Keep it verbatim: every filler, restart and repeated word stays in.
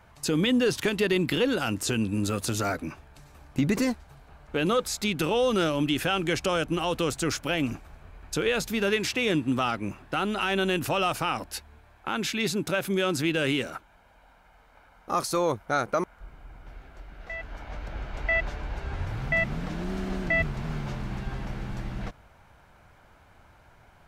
Zumindest könnt ihr den Grill anzünden, sozusagen. Wie bitte? Benutzt die Drohne, um die ferngesteuerten Autos zu sprengen. Zuerst wieder den stehenden Wagen, dann einen in voller Fahrt. Anschließend treffen wir uns wieder hier. Ach so, ja, dann...